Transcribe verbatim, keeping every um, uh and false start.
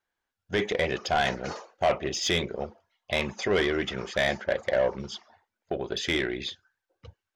Victor Entertainment published a single and three original soundtrack albums for the series.